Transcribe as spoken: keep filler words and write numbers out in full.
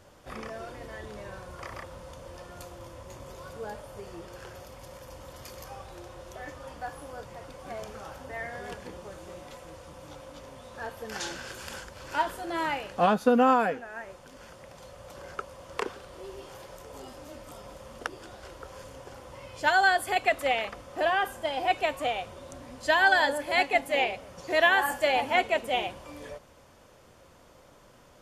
Known and unknown. Let's see. Earthly vessel of Hecate, bearer of the torches. Asenai. Asenai. Asenai. Shalas Hecate, Peraste Hecate. Shalas Hecate, Peraste Hecate.